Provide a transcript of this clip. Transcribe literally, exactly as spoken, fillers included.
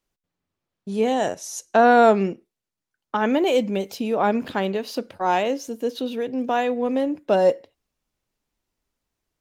Yes. Um, I'm gonna admit to you, I'm kind of surprised that this was written by a woman, but